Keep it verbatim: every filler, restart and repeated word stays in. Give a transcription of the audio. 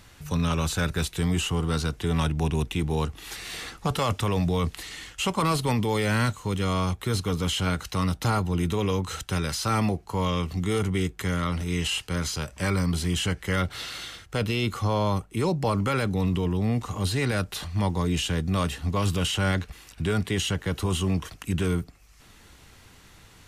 Fonnál a szerkesztő műsorvezető Nagy Bodó Tibor. A tartalomból. Sokan azt gondolják, hogy a közgazdaságtan távoli dolog, tele számokkal, görbékkel és persze elemzésekkel, pedig ha jobban belegondolunk, az élet maga is egy nagy gazdaság, döntéseket hozunk idő